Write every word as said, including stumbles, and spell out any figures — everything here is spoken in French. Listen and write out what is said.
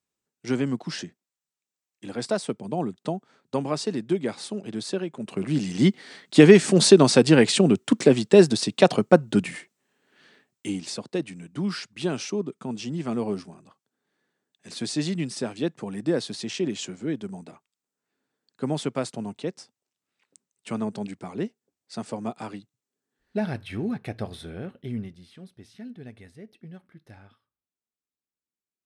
Je vais me coucher. » Il resta cependant le temps d'embrasser les deux garçons et de serrer contre lui Lily, qui avait foncé dans sa direction de toute la vitesse de ses quatre pattes dodues. Et il sortait d'une douche bien chaude quand Ginny vint le rejoindre. Elle se saisit d'une serviette pour l'aider à se sécher les cheveux et demanda « Comment se passe ton enquête ? » « Tu en as entendu parler ?» s'informa Harry. « La radio à quatorze heures et une édition spéciale de la Gazette une heure plus tard. »